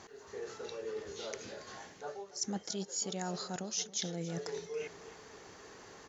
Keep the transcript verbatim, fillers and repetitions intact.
смотреть сериал хороший человек